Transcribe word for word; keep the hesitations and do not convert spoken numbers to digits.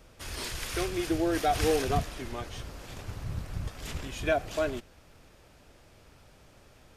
Don't need to worry about rolling it up too much. You should have plenty.